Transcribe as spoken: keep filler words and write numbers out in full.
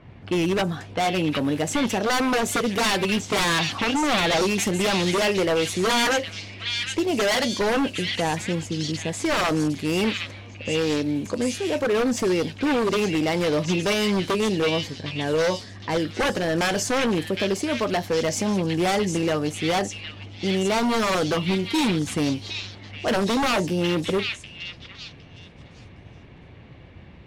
que íbamos a estar en comunicación charlando acerca de esta jornada. Hoy es el Día Mundial de la Obesidad. Tiene que ver con esta sensibilización que eh, comenzó ya por el once de octubre del año dos mil veinte, luego se trasladó al cuatro de marzo y fue establecido por la Federación Mundial de la Obesidad en el año dos mil quince. Bueno, un tema que